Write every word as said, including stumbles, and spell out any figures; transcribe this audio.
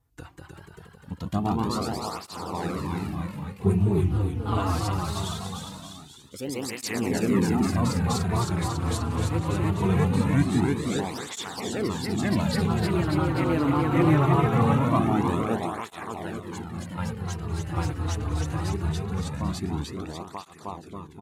Mutta tavallisesti kuin muin alaisuus. Ja sen sellaista